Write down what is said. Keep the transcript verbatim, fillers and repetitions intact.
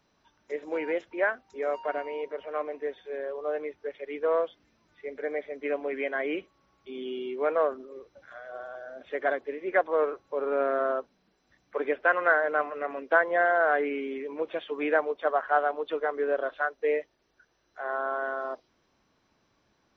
es muy bestia. Yo, para mí, personalmente, es eh, uno de mis preferidos. Siempre me he sentido muy bien ahí. Y, bueno, uh, se caracteriza por... por uh, porque está en una, en una montaña, hay mucha subida, mucha bajada, mucho cambio de rasante. Uh,